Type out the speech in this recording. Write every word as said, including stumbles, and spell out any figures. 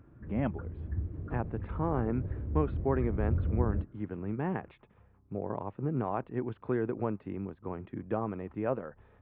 gamblers. At the time, most sporting events weren't evenly matched. More often than not, it was clear that one team was going to dominate the other.